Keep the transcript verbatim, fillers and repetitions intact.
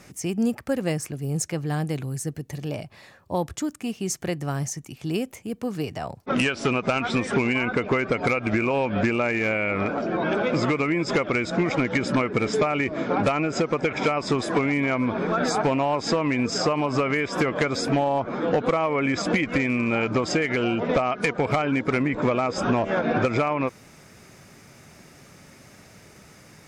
Predsednik prve slovenske vlade Lojze Peterle. O občutkih izpred dvajsetih let je povedal. Jaz se natančno spominjam, kako je takrat bilo. Bila je zgodovinska preizkušnja, ki smo jo prestali. Danes se pa teh časov spominjam s ponosom in samozavestjo, ker smo opravili izpit in dosegli ta epohalni premik v lastno državno.